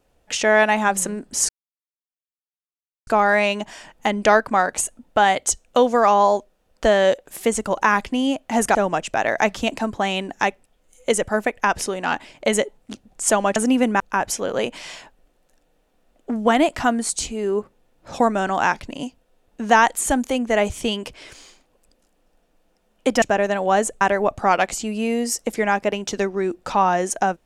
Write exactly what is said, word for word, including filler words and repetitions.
and I have some scarring and dark marks, but overall the physical acne has got so much better. I can't complain. I is it perfect? Absolutely not. Is it so much? Doesn't even matter. Absolutely. When it comes to hormonal acne, that's something that I think it does better than it was, no matter what products you use, if you're not getting to the root cause of